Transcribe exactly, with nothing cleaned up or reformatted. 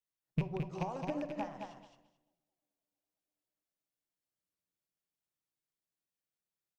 But we're caught up in the past.